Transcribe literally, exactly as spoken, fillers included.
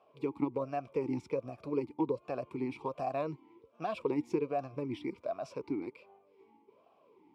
gyakrabban nem terjeszkednek túl egy adott település határán, máshol egyszerűen nem is értelmezhetőek.